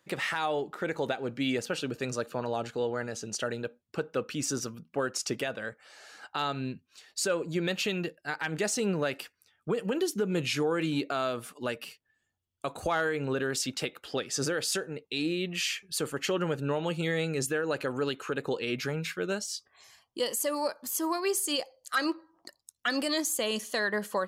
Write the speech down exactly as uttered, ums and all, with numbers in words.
Think of how critical that would be, especially with things like phonological awareness and starting to put the pieces of words together. Um, so you mentioned, I'm guessing like, when, when does the majority of like acquiring literacy take place? Is there a certain age? So for children with normal hearing, is there like a really critical age range for this? Yeah. So, so what we see, I'm, I'm going to say third or fourth